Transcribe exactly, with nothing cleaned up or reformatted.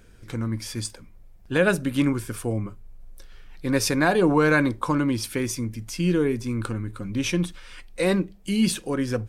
economic system. Let us begin with the former. In a scenario where an economy is facing deteriorating economic conditions and is or is about